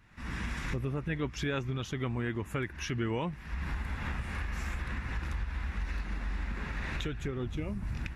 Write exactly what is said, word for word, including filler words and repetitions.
Od ostatniego przyjazdu naszego mojego felg przybyło. Ciocio rocio.